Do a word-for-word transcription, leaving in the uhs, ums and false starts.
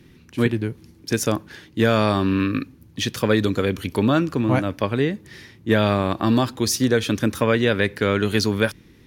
Tu oui, fais les deux. C'est ça. Il y a, hum, j'ai travaillé donc avec Bricoman, comme on ouais. en a parlé. Il y a en marque aussi, là, je suis en train de travailler avec euh, le réseau Vert.